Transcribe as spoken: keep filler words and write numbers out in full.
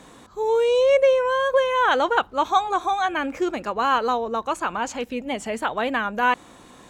หุยดีมากเลยอะแล้วแบบเราห้องเราห้องอันนั้นคือเหมือนกับว่าเราเราก็สามารถใช้ฟิตเนสใช้สระว่ายน้ำได้